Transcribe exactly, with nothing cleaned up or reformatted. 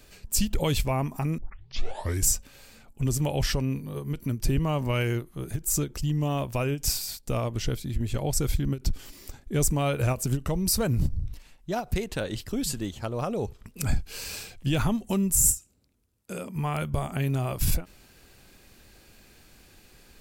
Zieht euch warm an. Heiß. Und da sind wir auch schon äh, mitten im Thema, weil äh, Hitze, Klima, Wald, da beschäftige ich mich ja auch sehr viel mit. Erstmal herzlich willkommen, Sven. Ja, Peter, ich grüße dich. Hallo, hallo. Wir haben uns äh, mal bei einer Fer-